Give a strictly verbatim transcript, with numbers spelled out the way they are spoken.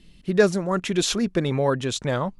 He doesn't want you to sleep anymore just now.